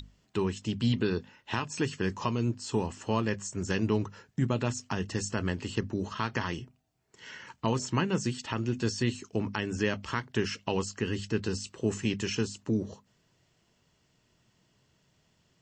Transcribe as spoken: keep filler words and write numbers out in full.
durch die Bibel. Herzlich willkommen zur vorletzten Sendung über das alttestamentliche Buch Haggai. Aus meiner Sicht handelt es sich um ein sehr praktisch ausgerichtetes prophetisches Buch.